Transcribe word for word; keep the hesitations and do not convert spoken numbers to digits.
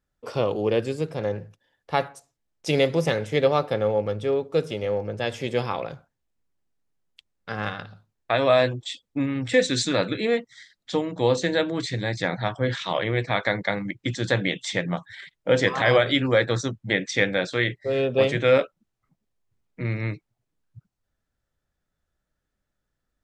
可无的，就是可能他今年不想去的话，可能我们就隔几年我们再去就好了啊。台湾，嗯，确实是的，因为中国现在目前来讲，它会好，因为它刚刚一直在免签嘛，而且台湾啊，一路来都是免签的，所以对对对。我觉得，嗯，